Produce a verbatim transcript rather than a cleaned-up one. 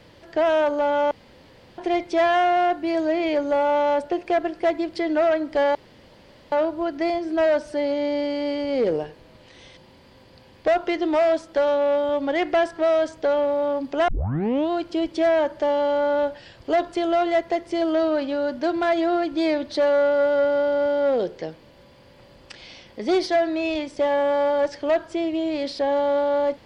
Кала, третя білила, стидка бридка дівчинонька у будин зносила. Попід мостом, риба з хвостом, плавають утята, хлопці ловлять та цілують, думають дівчата. Зійшов місяць, хлопці вішать,